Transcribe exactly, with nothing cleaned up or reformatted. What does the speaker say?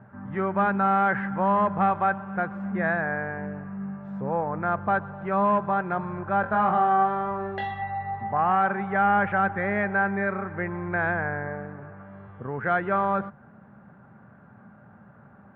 युवनाश्वो भवत्तस्य सोनपत्यो वनं गतः भार्याशतेन निर्विण्ण ऋषयो